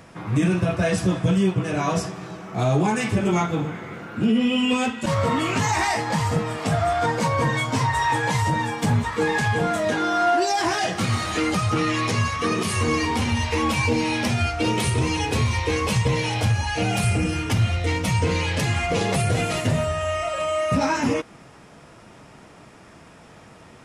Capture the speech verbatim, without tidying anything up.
निरन्तरता यस्तो बलियो बनेर आओस्। उहाँ नै खेल्नु भएको